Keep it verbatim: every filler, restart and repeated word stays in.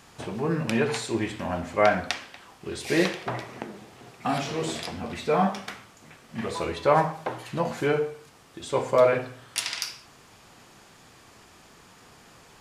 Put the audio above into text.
verbunden. Und jetzt suche ich noch einen freien U S B-Anschluss. Den habe ich da. Und das habe ich da. Noch für die Software.